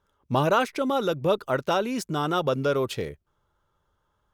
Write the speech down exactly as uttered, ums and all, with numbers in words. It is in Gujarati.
મહારાષ્ટ્રમાં લગભગ અડતાલીસ નાના બંદરો છે.